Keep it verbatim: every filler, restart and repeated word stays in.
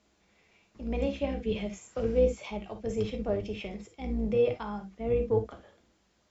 In Malaysia, we have always had opposition politicians, and they are very vocal.